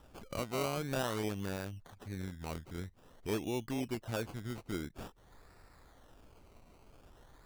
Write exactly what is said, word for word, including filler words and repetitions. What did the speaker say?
If I marry a man, continued Marjorie, it will be because of his boots.